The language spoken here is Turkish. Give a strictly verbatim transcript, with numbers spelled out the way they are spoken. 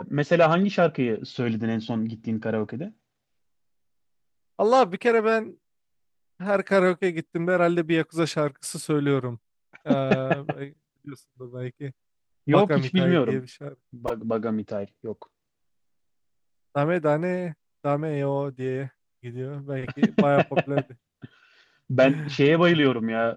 Mesela hangi şarkıyı söyledin en son gittiğin karaoke'de? Allah bir kere ben her karaoke gittiğimde herhalde bir Yakuza şarkısı söylüyorum. Ee, biliyorsundur belki. Yok, hiç Bagamitai diye bilmiyorum. bir şarkı. Bag Bagamitai yok. Dame Dane Dame Yo diye gidiyor. Belki bayağı popülerdi. Ben şeye bayılıyorum ya.